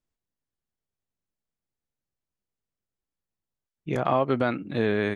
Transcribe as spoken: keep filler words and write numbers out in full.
Ya abi ben e,